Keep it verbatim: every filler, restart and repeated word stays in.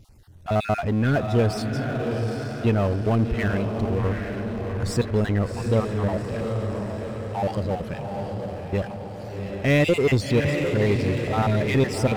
Uh, and not just, you know, one parent or a sibling or they're all dead. All the whole family. Yeah. And it is just crazy. Uh, it is such